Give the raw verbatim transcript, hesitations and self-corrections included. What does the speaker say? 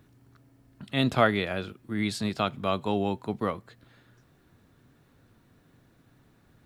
And Target, as we recently talked about, go woke, go broke.